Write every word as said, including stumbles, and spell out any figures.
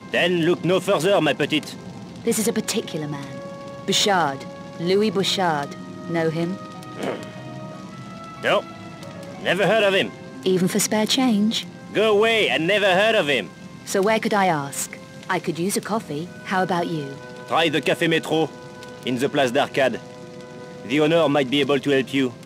Then look no further, my petite. This is a particular man. Bouchard. Louis Bouchard. Know him? No. Never heard of him. Even for spare change? Go away, I never heard of him. So where could I ask? I could use a coffee. How about you? Try the Café Métro, in the Place d'Arcade. The owner might be able to help you.